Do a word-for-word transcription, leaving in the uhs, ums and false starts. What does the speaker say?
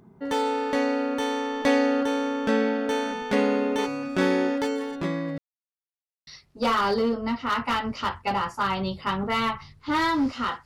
อย่าลืมนะคะการขัดกระดาษทรายในครั้งแรกห้ามขัด